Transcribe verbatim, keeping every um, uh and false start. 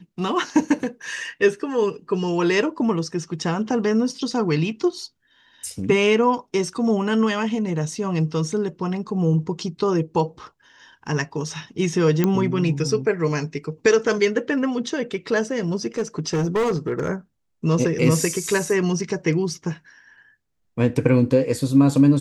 ¿no? Es como, como bolero, como los que escuchaban tal vez nuestros abuelitos, Sí. pero es como una nueva generación, entonces le ponen como un poquito de pop a la cosa y se oye muy bonito, Mm, súper romántico, pero también depende mucho de qué clase de música escuches vos, ¿verdad? No e- sé, no sé qué clase de Es, música te gusta. bueno, te pregunté, ¿eso es más o menos